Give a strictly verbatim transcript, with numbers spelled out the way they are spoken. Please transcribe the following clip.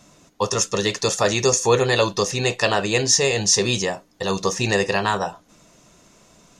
Otros proyectos fallidos fueron el Autocine Canadiense en Sevilla, el Autocine de Granada.